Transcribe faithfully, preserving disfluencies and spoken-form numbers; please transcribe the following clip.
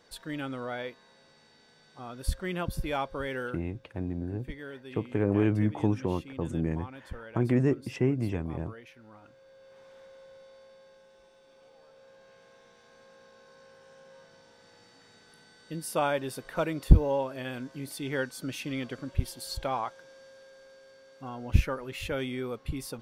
Screen on the right. Uh, the screen helps the operator kendimize. Çok da yani böyle büyük konuşmamak lazım yani. Hangi bir de şey diyeceğim ya. Inside is a cutting tool, and you see here it's machining a different piece of stock. Uh, we'll shortly show you a piece of